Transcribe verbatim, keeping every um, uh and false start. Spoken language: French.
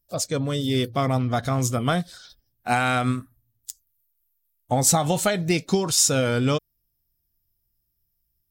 parce que moi, il part en vacances demain. Euh, on s'en va faire des courses euh, là.